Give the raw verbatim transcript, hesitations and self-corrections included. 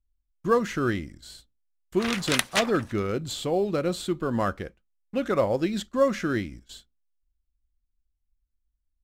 Groceries. Foods and other goods sold at a supermarket. Look at all these groceries.